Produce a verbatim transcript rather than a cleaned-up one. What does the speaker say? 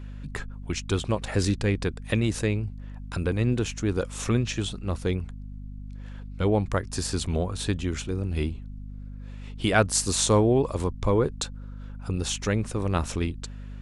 which does not hesitate at anything, and an industry that flinches at nothing. No one practices more assiduously than he. He adds the soul of a poet and the strength of an athlete.